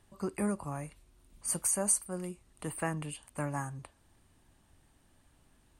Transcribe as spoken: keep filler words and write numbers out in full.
Local Iroquois successfully defended their land.